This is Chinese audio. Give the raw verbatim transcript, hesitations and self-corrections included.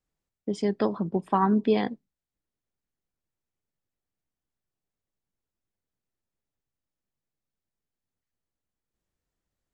这些都很不方便。